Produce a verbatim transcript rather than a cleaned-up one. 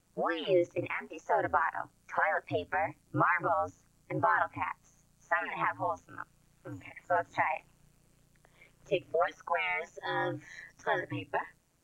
We used an empty soda bottle, toilet paper, marbles, and bottle caps, some that have holes in them. Okay, so let's try it. Take four squares of toilet paper,